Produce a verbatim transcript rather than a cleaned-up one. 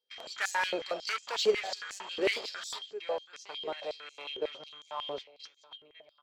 Están contentos y disfrutando de ellos. Los padres, los niños,